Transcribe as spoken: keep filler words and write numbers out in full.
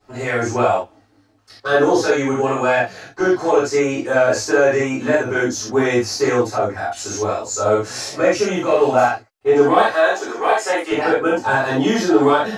here as well. And also you would want to wear good quality, uh, sturdy leather boots with steel toe caps as well. So make sure you've got all that in the right hands with the right safety equipment and, and using the right